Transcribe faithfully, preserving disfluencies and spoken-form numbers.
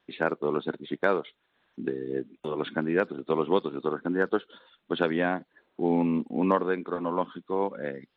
revisar todos los certificados de todos los candidatos, de todos los votos de todos los candidatos, pues había un, un orden cronológico eh,